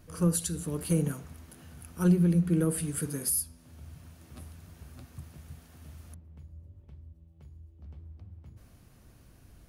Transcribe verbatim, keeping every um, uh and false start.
close to the volcano. I'll leave a link below for you for this.